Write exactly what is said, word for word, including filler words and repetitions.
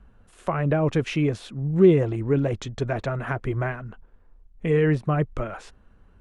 Find out if she is really related to that unhappy man. Here is my purse.